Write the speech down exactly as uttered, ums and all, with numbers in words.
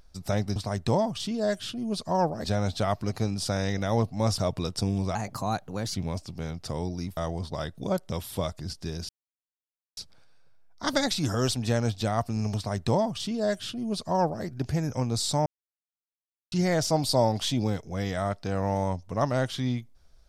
The thing that was like, dog, she actually was all right. Janis Joplin couldn't sing, and that was must a couple of tunes I had caught where she must have been totally. I was like, what the fuck is this? I've actually heard some Janis Joplin and was like, dog, she actually was all right, depending on the song. She had some songs she went way out there on, but I'm actually